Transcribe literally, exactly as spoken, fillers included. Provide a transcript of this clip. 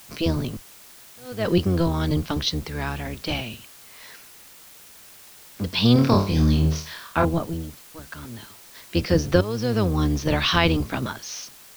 feeling so that we can go on and function throughout our day. The painful feelings are what we need to work on, though, because those are the ones that are hiding from us.